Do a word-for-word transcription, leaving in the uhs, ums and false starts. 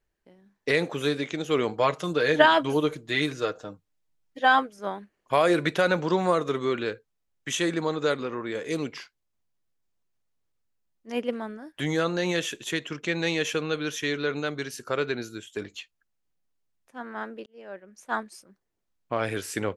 En kuzeydekini soruyorum. Bartın da en Trab doğudaki değil zaten. Trabzon. Hayır, bir tane burun vardır böyle. Bir şey limanı derler oraya. En uç. Ne limanı? Dünyanın en yaş şey Türkiye'nin en yaşanılabilir şehirlerinden birisi. Karadeniz'de üstelik. Tamam biliyorum. Samsun. Hayır, Sinop.